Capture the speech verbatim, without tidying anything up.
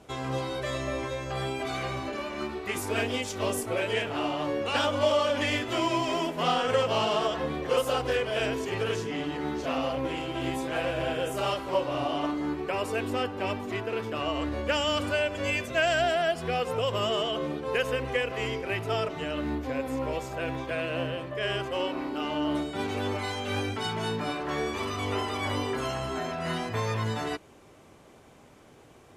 Ty skleničko skleněná, na voli tu farová, kdo za tebe přidrží, žádný nic nezachová. Já jsem za tě přidržal, já jsem nic nezgazdoval, kde jsem každý krejcar měl, všecko jsem šenkeřom dal.